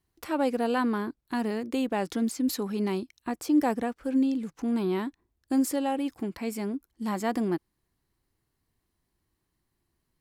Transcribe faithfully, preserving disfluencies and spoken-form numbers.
थाबायग्रा लामा आरो दैबाज्रुमसिम सौहैनाय आथिं गाग्राफोरनि लुफुंनाया ओनसोलारि खुंथायजों लाजादोंमोन।